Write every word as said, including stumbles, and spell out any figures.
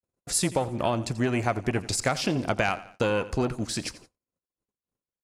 Sue Bolton on to really have a bit of discussion about the political situation